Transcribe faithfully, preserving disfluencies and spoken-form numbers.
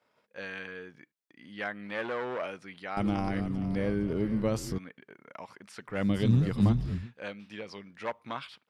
äh, Young Nello, also Jana, Young Nell, irgendwas, so eine, auch Instagrammerin, wie auch immer, ähm, die da so einen Drop macht.